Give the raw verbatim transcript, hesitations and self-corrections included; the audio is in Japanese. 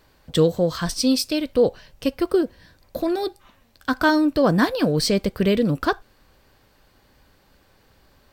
情報を発信していると、結局このアカウントは何を教えてくれるのか、